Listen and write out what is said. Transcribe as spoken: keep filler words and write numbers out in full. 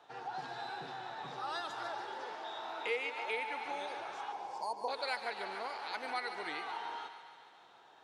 এই এইটুকু অব্যাহত রাখার জন্য আমি মনে করি